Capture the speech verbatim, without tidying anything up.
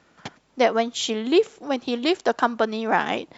that when she leave when he leave the company right